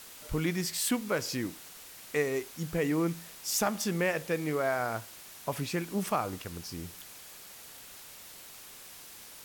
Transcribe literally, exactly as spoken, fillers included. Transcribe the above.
politisk subversiv øh, i perioden, samtidig med, at den jo er officielt ufarlig, kan man sige.